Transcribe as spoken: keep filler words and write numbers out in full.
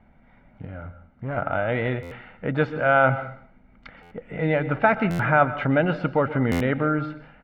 Yeah, yeah. I, it, it just, uh, and, you know, the fact that you have tremendous support from your neighbors,